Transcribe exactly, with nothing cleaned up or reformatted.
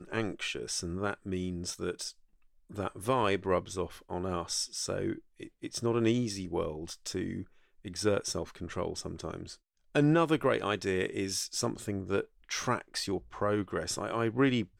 anxious, and that means that that vibe rubs off on us. So it, it's not an easy world to exert self-control sometimes. Another great idea is something that tracks your progress. I, I really